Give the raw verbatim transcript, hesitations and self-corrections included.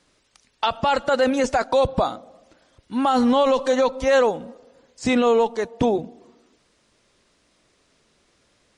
Aparta de mí esta copa, mas no lo que yo quiero, sino lo que tú